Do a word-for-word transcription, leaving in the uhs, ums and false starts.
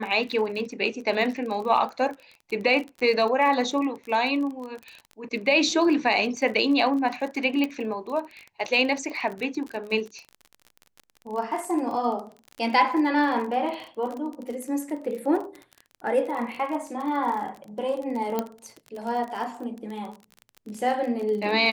معاكِ وإن أنتِ بقيتِ تمام في الموضوع أكتر، تبدئي تدوّري على شغل offline و وتبدئي الشغل، فأنتِ صدقيني أول ما تحطّي رجلِك في الموضوع هتلاقي نفسِك حبيتِ وكمّلتِ. هو حاسة إنه آه، يعني أنتِ عارفة إن أنا امبارح برضه كنت لسه ماسكة التليفون، قريت عن حاجة اسمها brain rot اللي هو تعفن الدماغ، بسبب إن ال تمام.